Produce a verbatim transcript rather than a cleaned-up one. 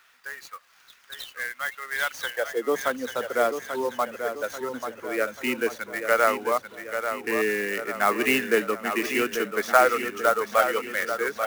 Eh, no hay que olvidarse que hace dos años atrás hubo manifestaciones estudiantiles en Nicaragua. Eh, en abril del dos mil dieciocho empezaron y duraron varios meses.